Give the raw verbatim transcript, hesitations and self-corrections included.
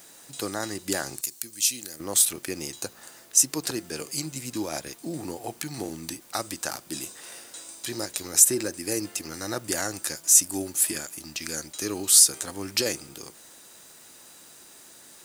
nane bianche più vicine al nostro pianeta, si potrebbero individuare uno o più mondi abitabili. Prima che una stella diventi una nana bianca, si gonfia in gigante rossa, travolgendo